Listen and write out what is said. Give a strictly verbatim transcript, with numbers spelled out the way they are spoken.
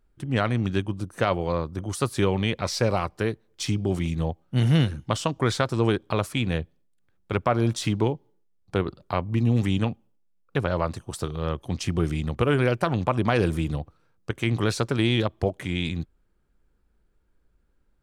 ultimi anni mi dedicavo a degustazioni, a serate cibo vino, mm-hmm. ma sono quelle serate dove alla fine prepari il cibo, abbini un vino e vai avanti con, sta, con cibo e vino, però in realtà non parli mai del vino, perché in quelle serate lì a pochi